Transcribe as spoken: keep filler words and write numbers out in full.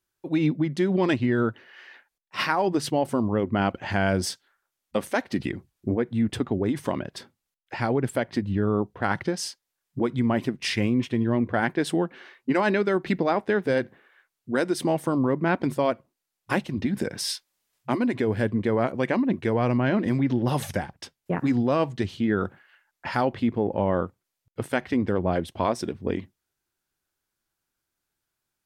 We we do want to hear how the small firm roadmap has affected you, what you took away from it, how it affected your practice, what you might have changed in your own practice. Or, you know, I know there are people out there that read the small firm roadmap and thought, I can do this. I'm going to go ahead and go out, like I'm going to go out on my own. And we love that. Yeah. We love to hear how people are affecting their lives positively.